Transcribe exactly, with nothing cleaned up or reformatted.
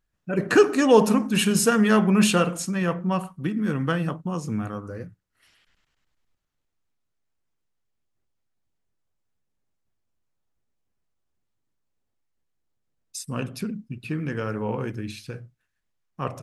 Yani kırk yıl oturup düşünsem ya bunun şarkısını yapmak bilmiyorum ben yapmazdım herhalde ya. İsmail Türk kimdi galiba oydu işte. Artık